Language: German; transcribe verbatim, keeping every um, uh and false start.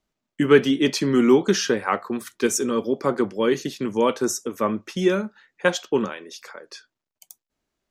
Über die etymologische Herkunft des in Europa gebräuchlichen Wortes Vampir herrscht Uneinigkeit.